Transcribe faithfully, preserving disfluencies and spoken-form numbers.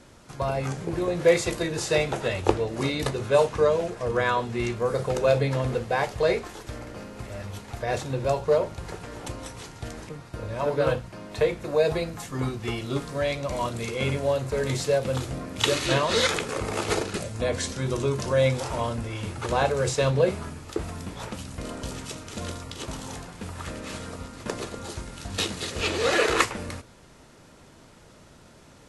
By doing basically the same thing. We'll weave the Velcro around the vertical webbing on the back plate and fasten the Velcro. So now we're going to take the webbing through the loop ring on the eighty-one thirty-seven zip mount, and next through the loop ring on the bladder assembly.